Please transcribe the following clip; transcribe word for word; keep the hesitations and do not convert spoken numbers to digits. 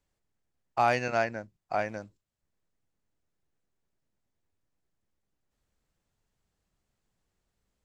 Aynen aynen. Aynen.